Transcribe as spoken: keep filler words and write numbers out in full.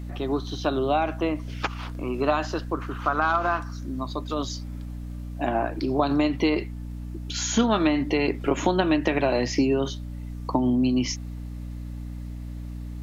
Qué gusto saludarte. Eh, gracias por tus palabras. Nosotros uh, igualmente sumamente, profundamente agradecidos con Ministerio